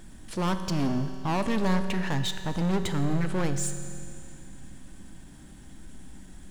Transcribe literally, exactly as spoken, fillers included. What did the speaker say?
flocked in, all their laughter hushed by the new tone in her voice.